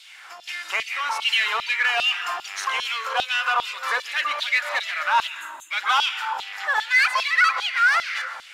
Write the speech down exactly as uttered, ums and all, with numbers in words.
結婚式には呼んでくれよ。地球の裏側だろうと絶対に駆けつけるからな。バクバ。